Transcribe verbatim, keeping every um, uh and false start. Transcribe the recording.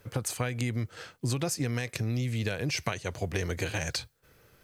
Platz freigeben, sodass Ihr Mac nie wieder in Speicherprobleme gerät.